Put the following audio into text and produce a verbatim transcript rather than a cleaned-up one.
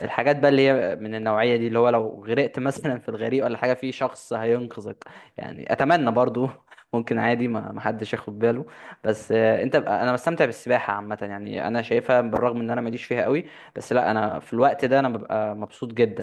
الحاجات بقى اللي هي من النوعية دي، اللي هو لو غرقت مثلا في الغريق ولا حاجة، في شخص هينقذك. يعني اتمنى برضو ممكن عادي ما ما حدش ياخد باله. بس آه، انت بقى، انا بستمتع بالسباحة عامة. يعني انا شايفها بالرغم ان انا ماليش فيها قوي، بس لا، انا في الوقت ده انا ببقى مبسوط جدا.